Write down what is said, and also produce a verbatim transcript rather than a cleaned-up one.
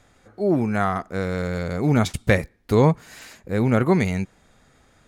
una, eh, un aspetto, eh, un argomento